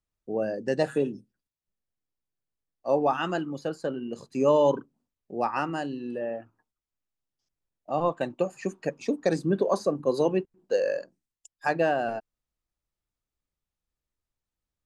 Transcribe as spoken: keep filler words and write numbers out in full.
وده ده فيلم. هو عمل مسلسل الاختيار، وعمل. اه كان تحفه. شوف ك... شوف كاريزمته اصلا كظابط. آه، حاجه.